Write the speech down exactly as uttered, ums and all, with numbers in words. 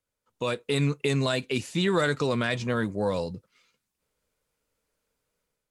But in, in like a theoretical imaginary world,